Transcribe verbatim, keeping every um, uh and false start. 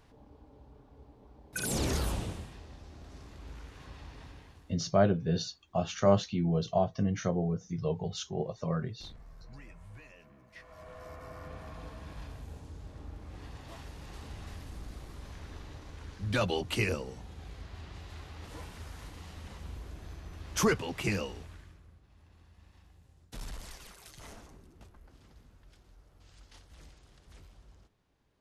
In spite of this, Ostrowski was often in trouble with the local school authorities. Double kill. Triple kill.